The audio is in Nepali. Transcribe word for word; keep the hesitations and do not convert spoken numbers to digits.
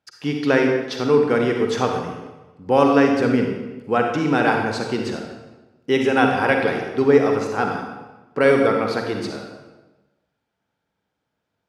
किकलाई छनोट गरिएको छ भने बललाई जमिन वा टीमा राख्न सकिन्छ। एकजना धारकलाई दुवै अवस्थामा प्रयोग गर्न सकिन्छ।